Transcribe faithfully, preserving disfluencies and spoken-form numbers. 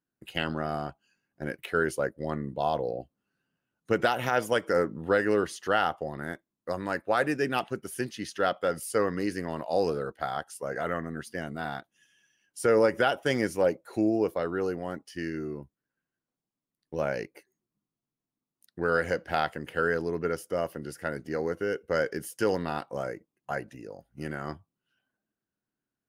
camera and it carries like one bottle, but that has like the regular strap on it. I'm like, why did they not put the Cinchi strap that's so amazing on all of their packs? Like, I don't understand that. So like that thing is like cool if I really want to like wear a hip pack and carry a little bit of stuff and just kind of deal with it, but it's still not like ideal, you know?